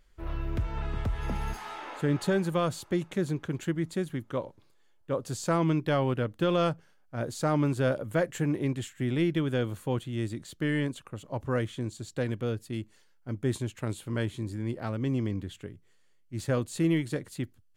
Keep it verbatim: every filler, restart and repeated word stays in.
So in terms of our speakers and contributors, we've got Doctor Salman Dawood Abdullah. Uh, Salman's a veteran industry leader with over forty years experience across operations, sustainability and business transformations in the aluminium industry. He's held senior executive